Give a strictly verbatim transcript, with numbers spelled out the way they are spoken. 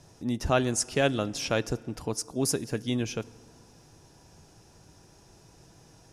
in Italiens Kernland scheiterten trotz großer italienischer